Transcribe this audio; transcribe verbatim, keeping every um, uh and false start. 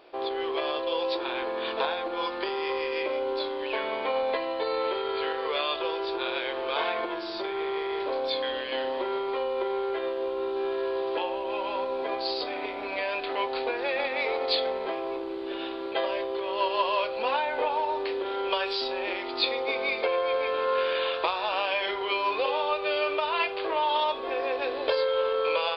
Throughout all time, I will be to you. Throughout all time, I will sing to you. Oh, sing and proclaim to me, my God, my rock, my safety. I will honor my promise, my